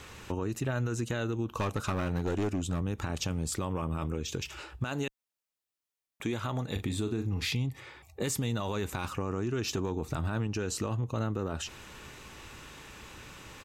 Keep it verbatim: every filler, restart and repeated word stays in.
آقای تیراندازی کرده بود، کارت خبرنگاری روزنامه پرچم اسلام رو هم همراهش داشت. من توی همون اپیزود نوشین اسم این آقای فخرآرایی رو اشتباه گفتم، همینجا اصلاح میکنم، ببخشید.